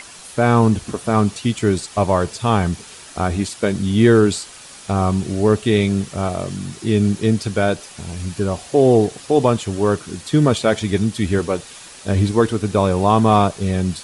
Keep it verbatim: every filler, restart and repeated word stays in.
found profound teachers of our time. Uh, he spent years um, working um, in in Tibet. Uh, he did a whole whole bunch of work, too much to actually get into here, but uh, he's worked with the Dalai Lama and